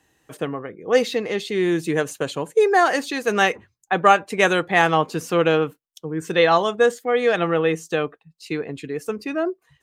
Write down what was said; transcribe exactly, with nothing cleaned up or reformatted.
thermoregulation issues, you have special female issues, and like I brought together a panel to sort of elucidate all of this for you, and I'm really stoked to introduce them to them.